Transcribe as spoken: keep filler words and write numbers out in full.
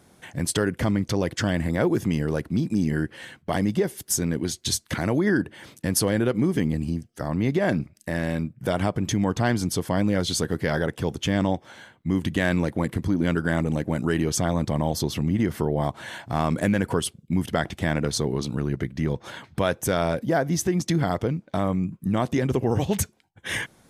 and started coming to like try and hang out with me or like meet me or buy me gifts. And it was just kind of weird. And so I ended up moving and he found me again. And that happened two more times. And so finally I was just like, okay, I got to kill the channel. Moved again, like went completely underground and like went radio silent on all social media for a while. Um, and then of course moved back to Canada. So it wasn't really a big deal, but uh, yeah, these things do happen. Um, not the end of the world.